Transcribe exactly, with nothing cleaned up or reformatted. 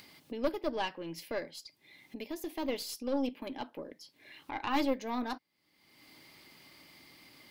We look at the black wings first, and because the feathers slowly point upwards, our eyes are drawn up